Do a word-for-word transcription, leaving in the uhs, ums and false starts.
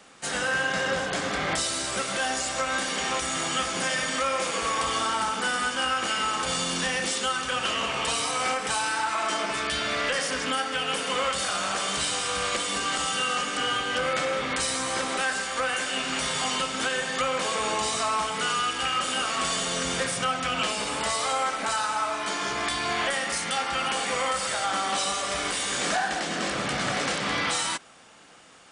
The best friend on the paper. No, no, no, it's not gonna work out. This is not gonna work out. No, no, no, the best friend on the paper. Oh, no, no, no, it's not gonna work out. It's not gonna work out.